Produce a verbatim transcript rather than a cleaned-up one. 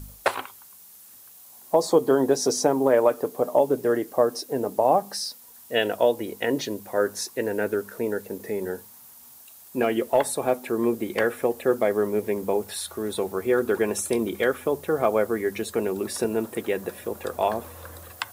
Also, during this assembly, I like to put all the dirty parts in a box and all the engine parts in another cleaner container. Now you also have to remove the air filter by removing both screws over here. They're going to stain the air filter, however you're just going to loosen them to get the filter off.